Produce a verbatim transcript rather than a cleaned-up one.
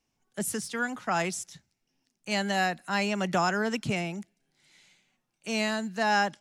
a sister in Christ, and that I am a daughter of the King, and that